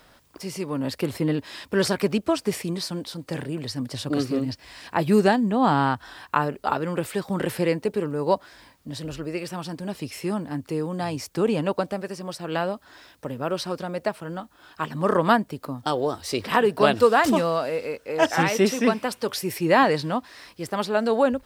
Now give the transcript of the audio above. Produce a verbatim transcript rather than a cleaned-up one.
Sí, sí, bueno, es que el cine... Pero los arquetipos de cine son, son terribles en muchas ocasiones. Uh-huh. Ayudan, ¿no?, a, a, a ver un reflejo, un referente, pero luego no se nos olvide que estamos ante una ficción, ante una historia, ¿no? ¿Cuántas veces hemos hablado, por llevaros a otra metáfora, ¿no?, al amor romántico? Ah, wow, sí. Claro, y cuánto bueno. daño eh, eh, sí, ha sí, hecho sí. y cuántas toxicidades, ¿no? Y estamos hablando, bueno,